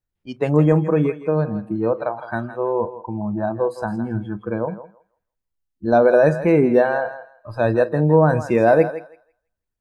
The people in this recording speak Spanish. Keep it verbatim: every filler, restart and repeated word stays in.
Y tengo ya un proyecto en el que llevo trabajando como ya dos años, yo creo. La verdad es que ya, o sea, ya tengo ansiedad de